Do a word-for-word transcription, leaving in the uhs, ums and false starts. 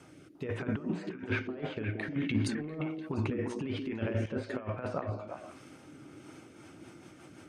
Der verdunstete Speichel kühlt die Zunge und letztlich den Rest des Körpers ab.